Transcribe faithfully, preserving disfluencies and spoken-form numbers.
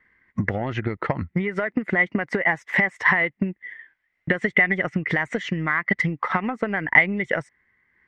Branche gekommen? Wir sollten vielleicht mal zuerst festhalten, dass ich gar nicht aus dem klassischen Marketing komme, sondern eigentlich aus